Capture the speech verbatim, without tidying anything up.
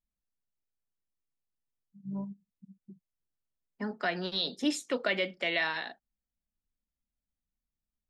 うん。なんかね、テストとかだったら、